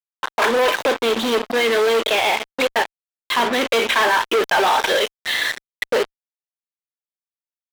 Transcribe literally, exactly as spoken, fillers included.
โน้ตคนในทีมด้วยนะเว้ยแกที่แบบทำให้เป็นภาระอยู่ตลอดเลย